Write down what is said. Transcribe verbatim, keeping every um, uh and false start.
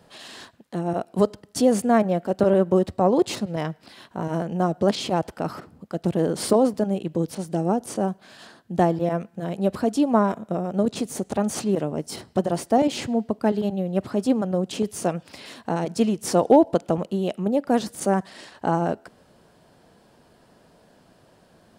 Вот те знания, которые будут получены на площадках, которые созданы и будут создаваться далее, необходимо научиться транслировать подрастающему поколению, необходимо научиться делиться опытом. И мне кажется,